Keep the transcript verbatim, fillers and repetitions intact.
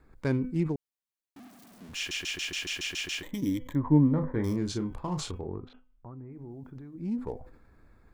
then evil he to whom nothing is impossible is unable to do evil.